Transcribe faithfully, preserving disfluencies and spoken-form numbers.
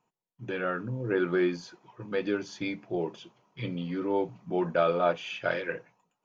There are no railways or major seaports in Eurobodalla Shire.